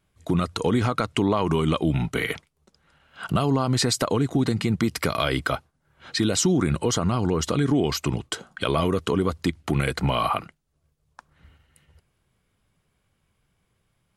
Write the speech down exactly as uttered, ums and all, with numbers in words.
Ikkunat oli hakattu laudoilla umpeen. Naulaamisesta oli kuitenkin pitkä aika, sillä suurin osa nauloista oli ruostunut ja laudat olivat tippuneet maahan.